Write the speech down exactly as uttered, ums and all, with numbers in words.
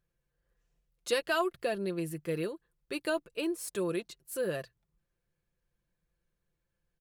Check out کرنہٕ وِزِ کٔرِو 'پک اپ ان سٹورٕچ' ژٲر۔